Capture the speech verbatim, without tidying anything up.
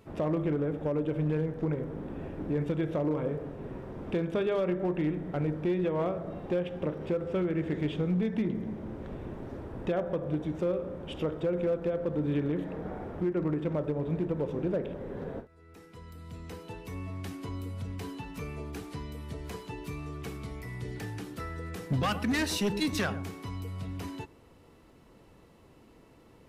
चालू केलेलं आहे. कॉलेज ऑफ इंजिनिअरिंग पुणे यांचं ते चालू आहे. त्यांचा जेव्हा रिपोर्ट येईल आणि ते जेव्हा त्या स्ट्रक्चरचं व्हेरिफिकेशन देतील, त्या पद्धतीचं स्ट्रक्चर किंवा त्या पद्धतीची लिफ्ट पी डब्ल्यू डीच्या माध्यमातून तिथं बसवली जाईल. बातम्या शेतीच्या.